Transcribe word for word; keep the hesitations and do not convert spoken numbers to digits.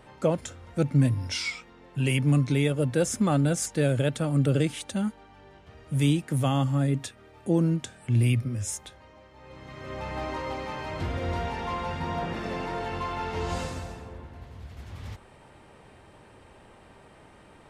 Gott wird Mensch. Leben und Lehre des Mannes, der Retter und Richter, Weg, Wahrheit und Leben ist.